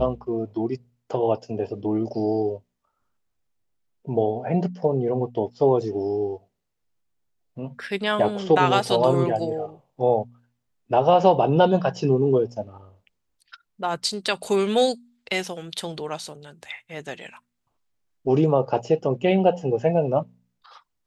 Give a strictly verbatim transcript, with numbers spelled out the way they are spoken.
그 놀이터 같은 데서 놀고, 뭐 핸드폰 이런 것도 없어가지고, 응? 그냥 약속 뭐 나가서 정하는 게 아니라, 놀고. 어, 나가서 만나면 같이 노는 거였잖아. 나 진짜 골목에서 엄청 놀았었는데, 애들이랑. 우리 막 같이 했던 게임 같은 거 생각나?